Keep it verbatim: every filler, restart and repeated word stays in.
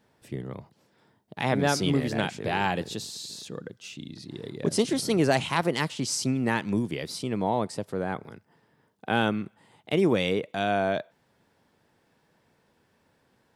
Funeral. I haven't I mean, that seen movie's it. That movie's not bad. It's just sort of cheesy, I guess. What's interesting is I haven't actually seen that movie. I've seen them all except for that one. Um, anyway, uh,